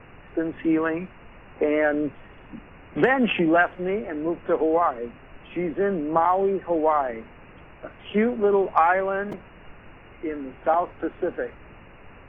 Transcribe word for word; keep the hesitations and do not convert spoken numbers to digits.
distance healing. And then she left me and moved to Hawaii. She's in Maui, Hawaii, a cute little island in the South Pacific.